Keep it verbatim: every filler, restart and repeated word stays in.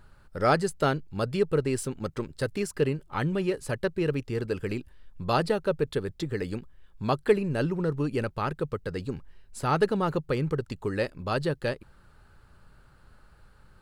ராஜஸ்தான், மத்தியப் பிரதேசம் மற்றும் சத்தீஸ்கரின் அண்மைய சட்டப்பேரவைத் தேர்தல்களில் பாஜக பெற்ற வெற்றிகளையும், மக்களின் நல்லுணர்வு என பார்க்கப்பட்டதையும் சாதகமாகப் பயன்படுத்திக் கொள்ள பாஜக